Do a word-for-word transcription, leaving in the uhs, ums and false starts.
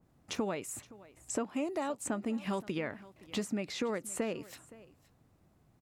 Choice. So hand out something healthier. Just make sure it's safe.